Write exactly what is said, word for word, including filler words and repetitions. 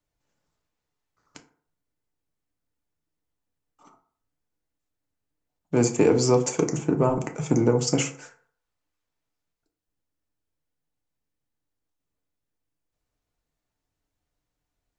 بس كده بالظبط في في المعمل في المستشفى.